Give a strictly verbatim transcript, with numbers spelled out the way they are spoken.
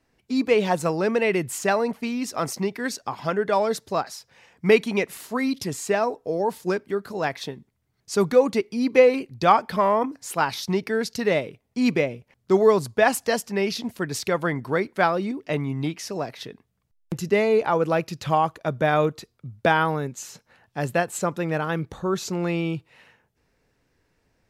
eBay has eliminated selling fees on sneakers one hundred dollars plus, making it free to sell or flip your collection. So go to ebay.com slash sneakers today. eBay, the world's best destination for discovering great value and unique selection. Today, I would like to talk about balance, as that's something that I'm personally